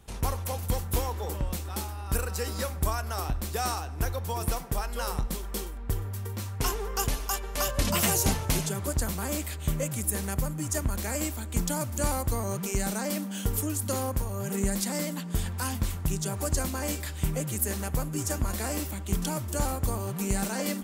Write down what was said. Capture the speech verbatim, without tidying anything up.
Terjayam pana, ya nagabozam pana. Kuchako cha mic, ekitena pambicha makaifa kitop dog, kia rhyme, full stop ya China. Ay, kichako cha mic, ekitena pambicha makaifa kitop dog, kia rhyme.